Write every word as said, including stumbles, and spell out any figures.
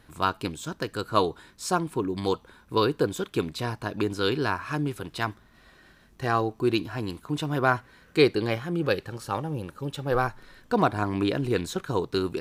và kiểm soát tại cửa khẩu sang phổ lụ một với tần suất kiểm tra tại biên giới là hai mươi phần trăm. Theo quy định hai nghìn không trăm hai mươi ba, kể từ ngày hai mươi bảy tháng sáu năm hai nghìn không trăm hai mươi ba, các mặt hàng mì ăn liền xuất khẩu từ Việt